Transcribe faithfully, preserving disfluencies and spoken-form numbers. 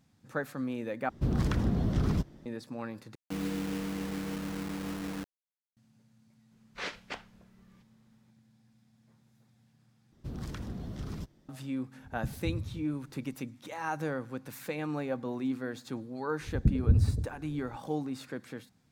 Pray for me that God me this morning to do. You uh, thank you to get to gather with the family of believers to worship you and study your holy scriptures.